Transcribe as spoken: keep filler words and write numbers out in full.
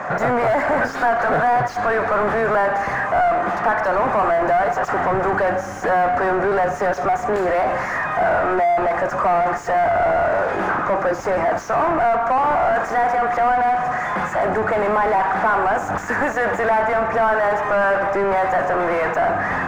Nu meer staat obrad stoju porumbület faktor non komendojts, es kupom dukat porumbület se os mas mire, me nekad kongs popoj sehat som, po cilatjam planet, se duke një malak pamas, se cilatjam planet për dy mijë e tetëmbëdhjetë.